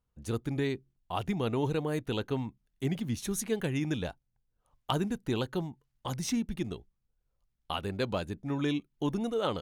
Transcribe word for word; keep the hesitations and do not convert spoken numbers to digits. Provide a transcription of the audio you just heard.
വജ്രത്തിന്റെ അതിമനോഹരമായ തിളക്കം എനിക്ക് വിശ്വസിക്കാൻ കഴിയുന്നില്ല! അതിന്റെ തിളക്കം അതിശയിപ്പിക്കുന്നു. അത് എന്റെ ബജറ്റിനുള്ളിൽ ഒതുങ്ങുന്നതാണ്.